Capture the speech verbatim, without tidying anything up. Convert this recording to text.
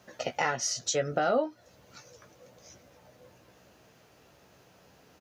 Okay, asked Jimbo.